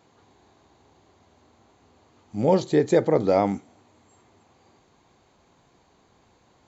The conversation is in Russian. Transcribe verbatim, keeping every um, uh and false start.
может я тебя продам